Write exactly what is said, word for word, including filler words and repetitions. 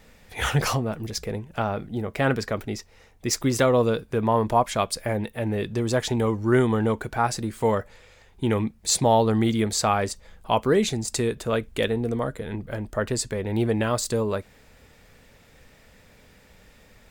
if you want to call them that, I'm just kidding, uh, you know, cannabis companies, they squeezed out all the, the mom and pop shops, and, and the, there was actually no room or no capacity for, you know, small or medium sized operations to, to like get into the market and, and participate. And even now still, like,